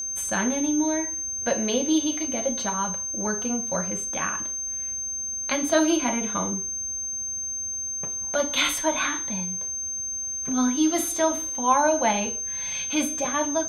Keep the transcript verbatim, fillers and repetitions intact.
son anymore, but maybe he could get a job working for his dad. And so he headed home. But guess what happened? Well, he was still far away. His dad looked